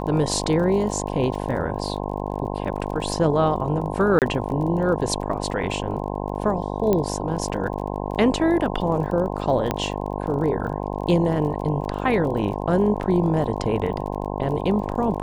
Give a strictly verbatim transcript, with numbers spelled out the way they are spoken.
the mysterious Kate Ferris, who kept Priscilla on the verge of nervous prostration for a whole semester, entered upon her college career in an entirely unpremeditated and impromptu